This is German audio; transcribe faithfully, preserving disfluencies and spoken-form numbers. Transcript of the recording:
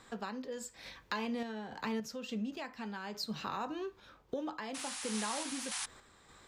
relevant ist, eine, einen Social-Media-Kanal zu haben, um einfach genau diese